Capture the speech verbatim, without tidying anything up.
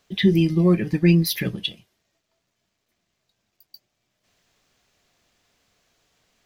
to the Lord of the Rings trilogy.